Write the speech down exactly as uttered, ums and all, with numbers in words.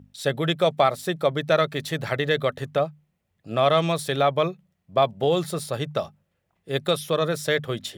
ସେଗୁଡ଼ିକ ପାର୍ସୀ କବିତାର କିଛି ଧାଡ଼ିରେ ଗଠିତ ନରମ ସିଲାବଲ୍ ବା ବୋଲ୍ସ ସହିତ ଏକ ସ୍ୱରରେ ସେଟ୍ ହୋଇଛି ।